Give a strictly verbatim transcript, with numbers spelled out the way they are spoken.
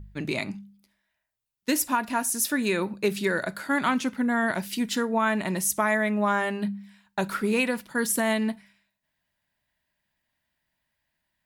human being. This podcast is for you if you're a current entrepreneur, a future one, an aspiring one, a creative person.